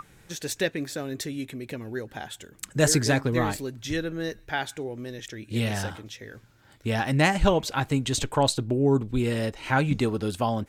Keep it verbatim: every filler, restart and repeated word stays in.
just a stepping stone until you can become a real pastor. That's there, exactly there's right. There's legitimate pastoral ministry in yeah. the second chair. Yeah, and that helps, I think, just across the board with how you deal with those volunteers.